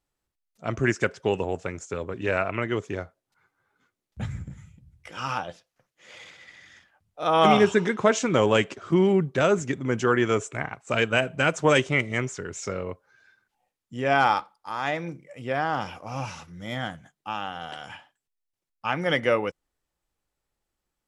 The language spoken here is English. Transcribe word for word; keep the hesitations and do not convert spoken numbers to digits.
I'm pretty skeptical of the whole thing still, but yeah, I'm gonna go with yeah. God. Uh, I mean, it's a good question though. Like, who does get the majority of those snaps? I that that's what I can't answer. So, yeah, I'm yeah. Oh man, uh, I'm gonna go with